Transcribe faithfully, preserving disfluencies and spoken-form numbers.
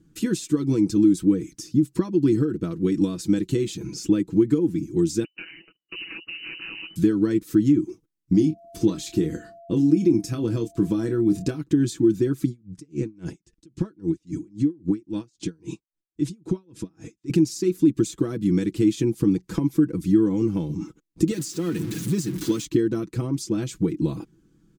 If you're struggling to lose weight, you've probably heard about weight loss medications like Wegovy or Zepbound. They're right for you. Meet PlushCare, a leading telehealth provider with doctors who are there for you day and night to partner with you in your weight loss journey. If you qualify, they can safely prescribe you medication from the comfort of your own home. To get started, visit plushcare.com slash weight loss.